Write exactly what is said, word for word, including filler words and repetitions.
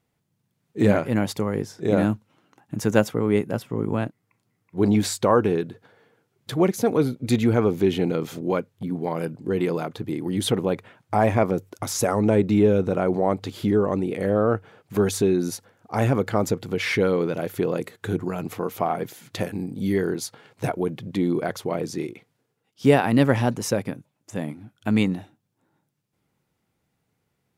yeah. in, in our stories, yeah. you know? And so that's where we that's where we went. When you started, to what extent was did you have a vision of what you wanted Radiolab to be? Were you sort of like, I have a, a sound idea that I want to hear on the air versus I have a concept of a show that I feel like could run for five, ten years that would do X, Y, Z? Yeah, I never had the second thing. I mean,